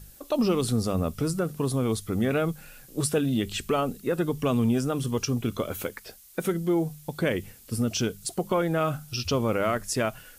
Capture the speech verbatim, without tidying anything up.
Dobrze rozwiązana. Prezydent porozmawiał z premierem, ustalili jakiś plan. Ja tego planu nie znam, zobaczyłem tylko efekt. Efekt był ok, to znaczy spokojna, rzeczowa reakcja.